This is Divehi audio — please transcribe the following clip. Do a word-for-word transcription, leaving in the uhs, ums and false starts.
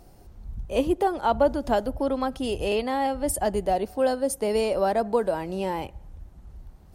އެހިތަށް އަބަދު ތަދުކުރުމަކީ އޭނާއަށްވެސް އަދި ދަރިފުޅަށްވެސް ދެވޭ ވަރަށް ބޮޑު އަނިޔާއެއް